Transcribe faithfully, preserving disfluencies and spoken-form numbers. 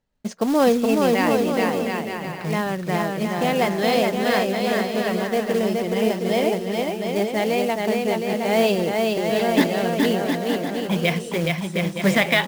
Es como en general, la verdad, es que a las nueve, es más, en los programas de televisión a las nueve, ya sale la cancioncita de... Ya sé, ya sé, pues acá,